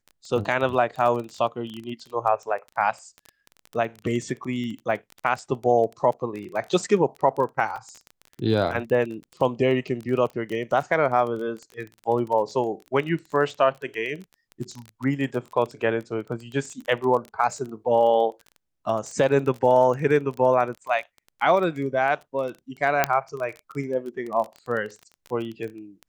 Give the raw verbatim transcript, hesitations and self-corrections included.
So kind of like how in soccer you need to know how to like pass, like basically like pass the ball properly, like just give a proper pass. Yeah. And then from there you can build up your game. That's kind of how it is in volleyball. So when you first start the game, it's really difficult to get into it because you just see everyone passing the ball, uh, setting the ball, hitting the ball, and it's like, I want to do that, but you kind of have to like clean everything up first before you can